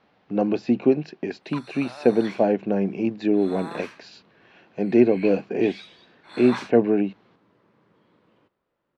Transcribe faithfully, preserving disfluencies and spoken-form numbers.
Number sequence is T three seven five nine eight zero one X and date of birth is eighth February